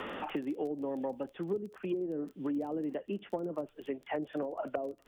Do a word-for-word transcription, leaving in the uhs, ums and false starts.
to the old normal, but to really create a reality that each one of us is intentional about